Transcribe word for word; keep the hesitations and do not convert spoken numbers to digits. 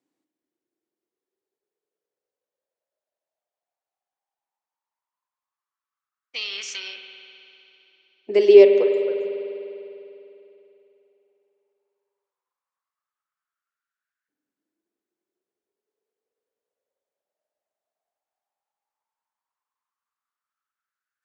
Sí, sí. Del Liverpool.